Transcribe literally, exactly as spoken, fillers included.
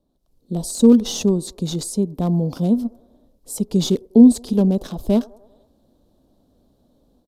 La seule chose que je sais dans mon rêve, c'est que j'ai onze kilomètres à faire